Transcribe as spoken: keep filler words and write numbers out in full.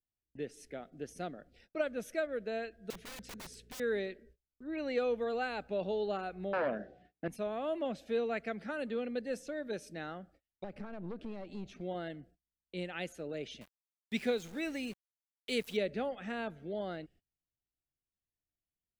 this, this summer. But I've discovered that the fruits of the Spirit really overlap a whole lot more. And so I almost feel like I'm kind of doing them a disservice now by kind of looking at each one in isolation. Because really, if you don't have one,